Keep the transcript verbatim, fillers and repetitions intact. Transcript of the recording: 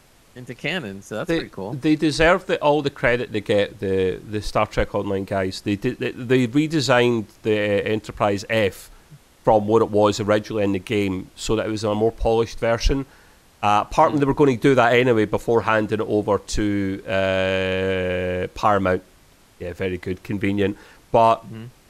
into canon, so that's they, pretty cool. They deserve the, all the credit they get, the the Star Trek Online guys. They did they, they redesigned the Enterprise F from what it was originally in the game, so that it was a more polished version. Uh, partly they were going to do that anyway before handing it over to uh, Paramount. Yeah, very good, convenient. But mm-hmm.